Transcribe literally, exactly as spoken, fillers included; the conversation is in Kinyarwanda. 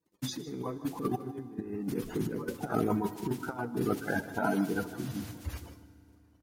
Nshingwabikorwa b'imirenge kujya batanga amakuru kandi bakayatangira ku gihe.